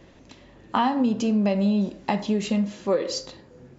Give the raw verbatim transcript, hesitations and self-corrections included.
I'm meeting Benny at Yishun first